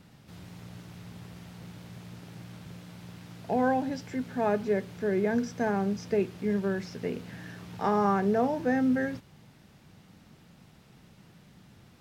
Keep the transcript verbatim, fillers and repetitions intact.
oral history project for Youngstown State University on November